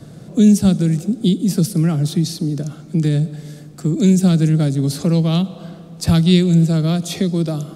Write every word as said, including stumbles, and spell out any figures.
은사들이 있었음을 알 수 있습니다. 근데 그 은사들을 가지고 서로가 자기의 은사가 최고다,